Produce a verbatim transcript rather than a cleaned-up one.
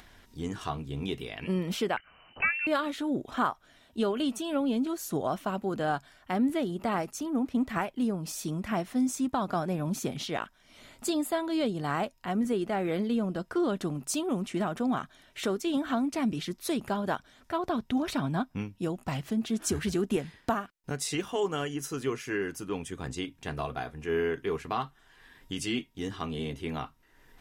银行营业点。嗯，是的。六月二十五号，有利金融研究所发布的 M Z 一代金融平台利用形态分析报告内容显示啊，近三个月以来 ，M Z 一代人利用的各种金融渠道中啊，手机银行占比是最高的，高到多少呢？嗯，有百分之九十九点八。那其后呢，依次就是自动取款机占到了百分之六十八，以及银行营业厅啊。